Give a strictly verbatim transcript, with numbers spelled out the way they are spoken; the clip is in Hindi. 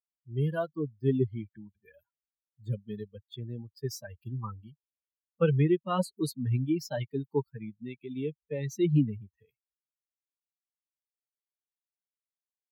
मेरा तो दिल ही टूट गया जब मेरे बच्चे ने मुझसे साइकिल मांगी, पर मेरे पास उस महंगी साइकिल को खरीदने के लिए पैसे ही नहीं थे।